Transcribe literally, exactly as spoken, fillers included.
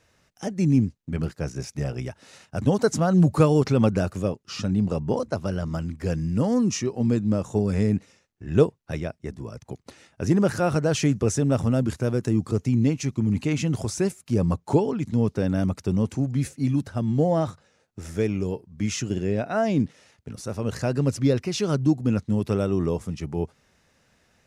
עדינים במרכז לשדה הראייה. התנועות עצמן מוכרות למדע כבר שנים רבות, אבל המנגנון שעומד מאחוריהן לא היה ידוע עד כה. אז הנה מחקר חדש שהתפרסם לאחרונה בכתב העת היוקרתי Nature Communication חושף כי המקור לתנועות העיניים הקטנות הוא בפעילות המוח ולא בשרירי העין. בנוסף, המחקר גם מצביע על קשר הדוק בין התנועות הללו לאופן שבו